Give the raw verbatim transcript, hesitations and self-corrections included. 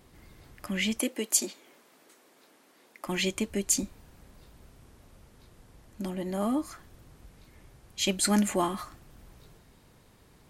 Quand j'étais petit, quand j'étais petit, dans le nord, j'ai besoin de voir.